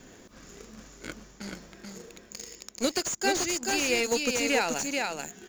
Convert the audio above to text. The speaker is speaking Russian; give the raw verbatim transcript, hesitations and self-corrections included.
Ну так скажи, ну, так скажи где я его где потеряла? Я его потеряла?